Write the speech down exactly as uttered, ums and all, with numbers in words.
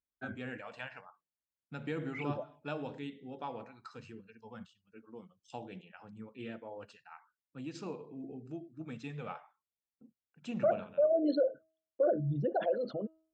跟别人聊天是吧？那别人比如是的，说，来，我给我把我这个课题、我的这个问题、我这个论文抛给你，然后你用 A I 帮我解答，我一次五五五美金，对吧？禁止不了的。但问题是，不是你这个还是从